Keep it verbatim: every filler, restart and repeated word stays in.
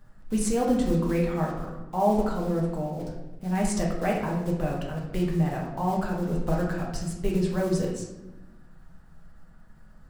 We sailed into a great harbor, all the color of gold, and I stepped right out of the boat on a big meadow, all covered with buttercups as big as roses.